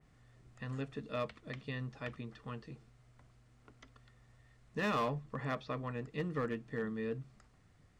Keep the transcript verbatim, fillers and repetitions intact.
and lift it up, again typing twenty. Now perhaps I want an inverted pyramid,